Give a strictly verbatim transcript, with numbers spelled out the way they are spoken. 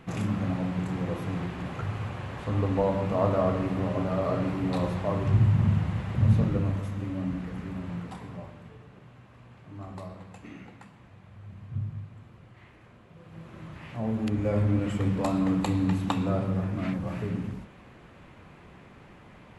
सल्लल्लाहु तआला अलैहि व अला आलिहि व अस्हाबिहि व सल्लम तस्लीमन कसीरन कसीरा। अम्मा बाद, अऊज़ु बिल्लाहि मिनश शैतानिर रजीम। बिस्मिल्लाहिर रहमानिर रहीम।